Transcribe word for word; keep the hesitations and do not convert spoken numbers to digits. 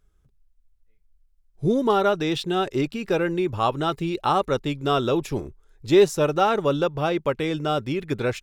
હું મારા દેશના એકીકરણની ભાવનાથી આ પ્રતિજ્ઞા લઉં છું, જે સરદાર વલ્લભભાઈ પટેલના દીર્ઘદૃષ્ટિ